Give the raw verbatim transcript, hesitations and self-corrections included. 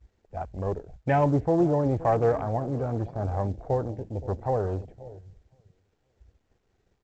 that motor. Now, before we go any farther, I want you to understand how important the propeller is